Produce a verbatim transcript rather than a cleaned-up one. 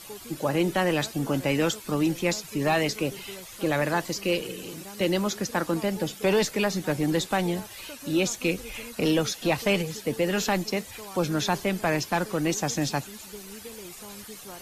cuarenta de las cincuenta y dos provincias y ciudades, que, que la verdad es que tenemos que estar contentos, pero es que la situación de España y es que los quehaceres de Pedro Sánchez pues nos hacen para estar con esa sensación.